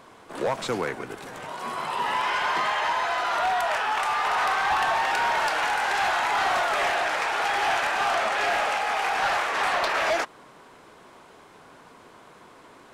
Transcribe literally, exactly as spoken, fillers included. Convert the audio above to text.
walks away with it.